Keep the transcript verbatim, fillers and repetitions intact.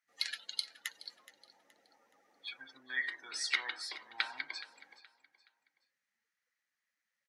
Try to make the strokes round.